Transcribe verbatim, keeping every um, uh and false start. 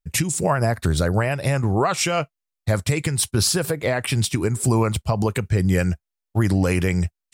Two foreign actors, Iran and Russia, have taken specific actions to influence public opinion relating